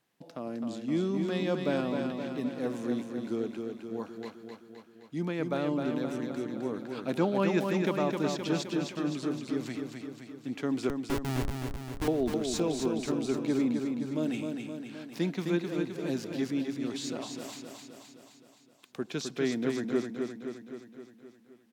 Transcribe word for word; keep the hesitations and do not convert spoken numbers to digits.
times you may abound in every good work. You may abound in every good work. I don't want you to think about this just in terms of giving, in terms of gold or silver, in terms of giving money. Think of it as giving of yourself. Participate in every good